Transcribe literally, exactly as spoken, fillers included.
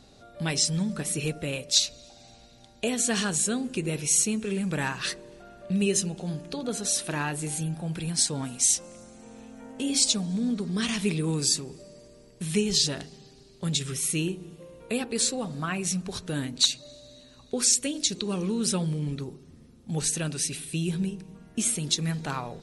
mas nunca se repete. Essa razão que deve sempre lembrar, mesmo com todas as frases e incompreensões. Este é um mundo maravilhoso. Veja, onde você é a pessoa mais importante. Ostente tua luz ao mundo, mostrando-se firme e sentimental.